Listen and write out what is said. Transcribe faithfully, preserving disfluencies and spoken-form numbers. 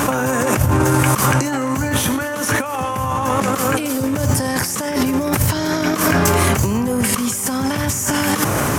In a rich man's car. Et le moteur s'allume enfin. Nos vies s'enlacent.